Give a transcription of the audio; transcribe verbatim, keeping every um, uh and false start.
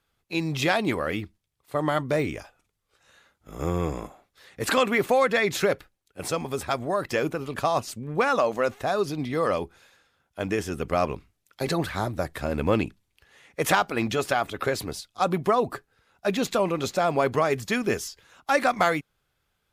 in January for Marbella. Oh, it's going to be a four-day trip, and some of us have worked out that it'll cost well over a thousand euro. And this is the problem. I don't have that kind of money. It's happening just after Christmas. I'll be broke. I just don't understand why brides do this. I got married